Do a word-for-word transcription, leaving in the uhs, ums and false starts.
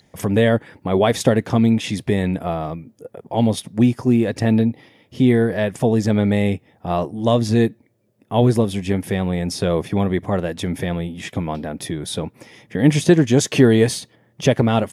From there, my wife started coming. She's been um, almost weekly attendant here at Foley's M M A. Uh, loves it. Always loves her gym family. And so if you want to be a part of that gym family, you should come on down too. So if you're interested or just curious, check them out at